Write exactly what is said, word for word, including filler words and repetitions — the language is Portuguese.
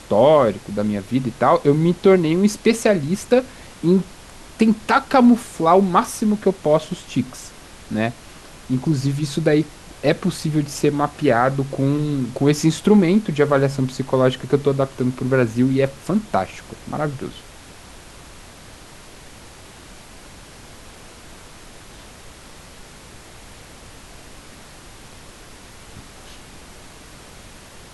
histórico da minha vida e tal, eu me tornei um especialista em tentar camuflar o máximo que eu posso os tics, né? Inclusive isso daí é possível de ser mapeado com, com esse instrumento de avaliação psicológica que eu estou adaptando para o Brasil, e é fantástico, maravilhoso.